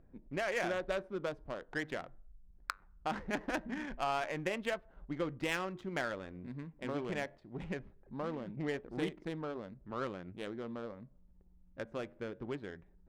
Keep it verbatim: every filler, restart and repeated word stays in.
No, yeah. So that, that's the best part. Great job. uh, and then, Jeff, we go down to Maryland, mm-hmm. and Merlin. we connect with... Merlin. With say, say Merlin. Merlin. Yeah, we go to Merlin. That's like the, the wizard.